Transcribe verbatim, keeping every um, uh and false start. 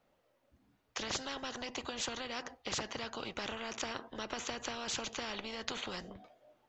Tresna magnetikoen sorrerak, esaterako iparrorratza, mapa zehatzagoa sortzea ahalbidetu zuen.